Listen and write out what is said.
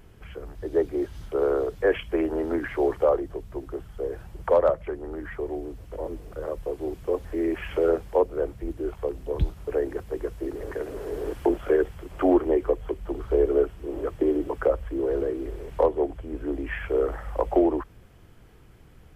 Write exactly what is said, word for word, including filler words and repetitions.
Egy egész estényi műsort állítottunk össze, karácsonyi műsorunkban, tehát azóta, és adventi időszakban rengeteget énekelünk. Koncert turnékat szoktunk szervezni a téli vakáció elején, azon kívül is a kórus